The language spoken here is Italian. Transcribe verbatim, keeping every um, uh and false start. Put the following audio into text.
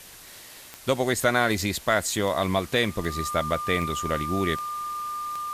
Dopo questa analisi, spazio al maltempo che si sta abbattendo sulla Liguria